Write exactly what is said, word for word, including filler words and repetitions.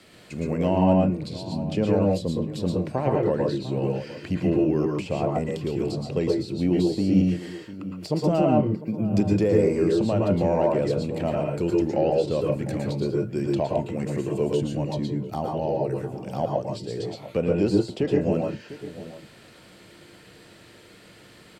going on, just in general, some, some, some private parties as well. People were shot and killed in some places. We will see sometime today or sometime tomorrow, I guess, when we kind of go through all the stuff and it becomes the, the, the talking point for the folks who want to outlaw whatever they outlaw these days. But in this particular one,